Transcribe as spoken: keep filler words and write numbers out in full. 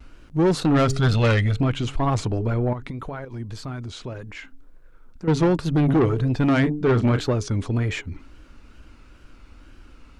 Wilson rested his leg as much as possible by walking quietly beside the sledge. The result has been good, and tonight there is much less inflammation.